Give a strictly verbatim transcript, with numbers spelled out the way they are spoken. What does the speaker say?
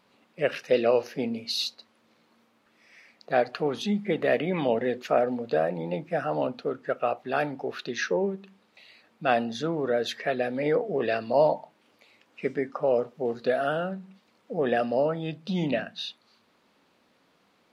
اختلافی نیست. در توضیحی که در این مورد فرمودن اینه که همانطور که قبلا گفته شد، منظور از کلمه علما که به کار برده اند علمای دین است.